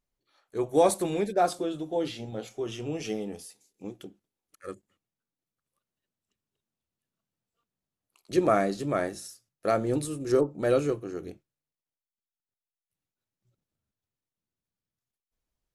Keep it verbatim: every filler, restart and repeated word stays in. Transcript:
Eu gosto muito das coisas do Kojima, acho Kojima um gênio, assim. Muito. Demais, demais. Pra mim, um dos jogos, melhores jogos que eu joguei.